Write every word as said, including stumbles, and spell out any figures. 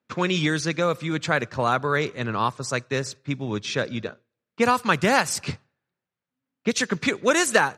twenty years ago, if you would try to collaborate in an office like this, people would shut you down. Get off my desk. Get your computer. What is that?